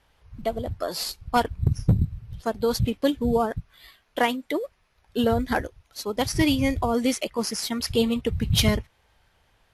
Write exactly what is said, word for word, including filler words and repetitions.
developers or for those people who are trying to learn Hadoop. So that's the reason all these ecosystems came into picture